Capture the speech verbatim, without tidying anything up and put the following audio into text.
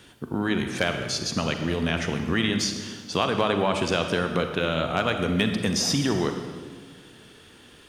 Really fabulous. They smell like real natural ingredients. There's a lot of body washes out there, but uh, I like the mint and cedarwood.